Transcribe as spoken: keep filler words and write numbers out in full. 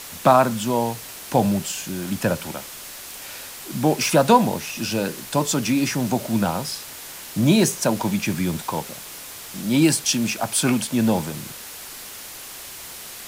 bardzo pomóc literatura. Bo świadomość, że to, co dzieje się wokół nas, nie jest całkowicie wyjątkowe. Nie jest czymś absolutnie nowym.